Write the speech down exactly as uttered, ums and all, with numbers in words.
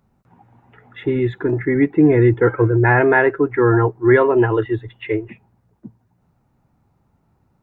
She is contributing editor of the mathematical journal Real Analysis Exchange.